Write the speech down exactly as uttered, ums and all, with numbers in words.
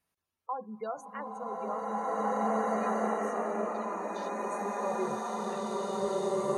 آدیداس انطالیا